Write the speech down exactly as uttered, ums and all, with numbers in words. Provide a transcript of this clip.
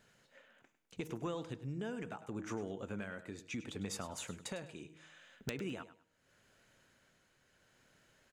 If the world had known about the withdrawal of America's Jupiter missiles from Turkey, maybe the